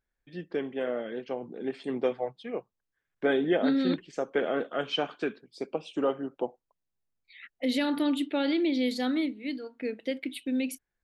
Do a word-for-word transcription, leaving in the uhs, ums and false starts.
dis t'aimes bien les genres, les films d'aventure, ben, il y a un film Mhm. qui s'appelle Un- Uncharted. Je sais pas si tu l'as vu ou pas. J'ai entendu parler, mais j'ai jamais vu, donc euh, peut-être que tu peux m'expliquer.